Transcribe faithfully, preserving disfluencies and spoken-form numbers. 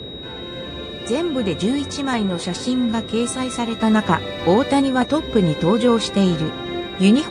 全部でじゅういちまいの写真が掲載された中、大谷はトップに登場している。ユニ